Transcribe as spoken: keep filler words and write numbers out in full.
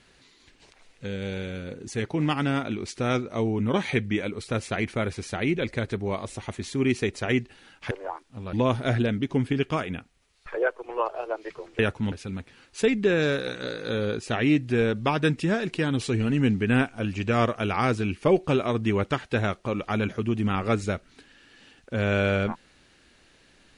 سيكون معنا الأستاذ أو نرحب بالأستاذ سعيد فارس السعيد، الكاتب والصحفي السوري. سيد سعيد حي... الله. الله أهلا بكم في لقائنا. حياكم الله. أهلا بكم. حياكم الله يسلمك. سيد سعيد، بعد انتهاء الكيان الصهيوني من بناء الجدار العازل فوق الأرض وتحتها على الحدود مع غزة،